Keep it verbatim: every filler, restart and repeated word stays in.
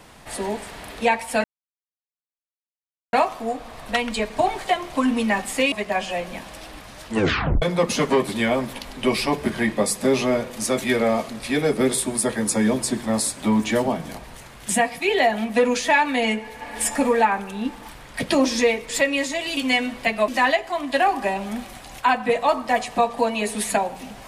jak co roku będzie punktem kulminacyjnym wydarzenia. Kolenda przewodnia do szopy Hej Pasterze zawiera wiele wersów zachęcających nas do działania. Za chwilę wyruszamy z królami, którzy przemierzyli nam tego daleką drogę, aby oddać pokłon Jezusowi.